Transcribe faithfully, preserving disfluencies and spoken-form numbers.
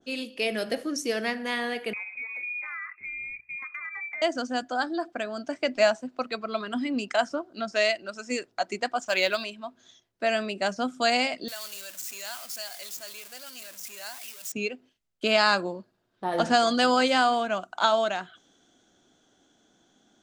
que no te funciona nada, que Eso, o sea, todas las preguntas que te haces, porque por lo menos en mi caso, no sé, no sé si a ti te pasaría lo mismo, pero en mi caso fue la universidad, o sea, el salir de la universidad y decir, ¿qué hago? Vale. O sea, ¿dónde voy ahora? ahora?